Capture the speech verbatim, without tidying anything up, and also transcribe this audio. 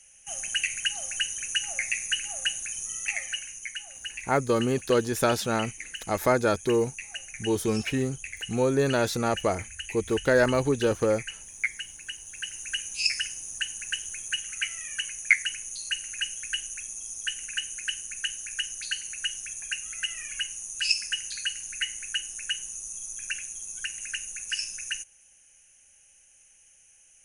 Adomi Tɔdzi Sasra, Afajato, Bosontui, Mole National Park, Kotoka Yameʋudzeƒe.